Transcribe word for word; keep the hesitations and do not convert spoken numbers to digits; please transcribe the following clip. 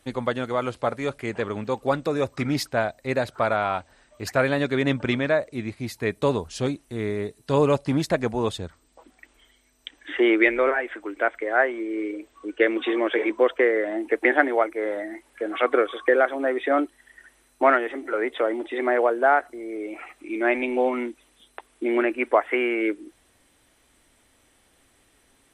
mi compañero que va a los partidos, que te preguntó cuánto de optimista eras para estar el año que viene en primera y dijiste todo, soy eh, todo lo optimista que puedo ser. Sí, viendo la dificultad que hay y, y que hay muchísimos equipos que, que piensan igual que, que nosotros. Es que en la segunda división, bueno, yo siempre lo he dicho, hay muchísima igualdad y, y no hay ningún ningún equipo así